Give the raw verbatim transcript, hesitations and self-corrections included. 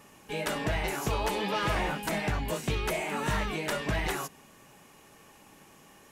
Get around, so downtown, boogie down, I get around.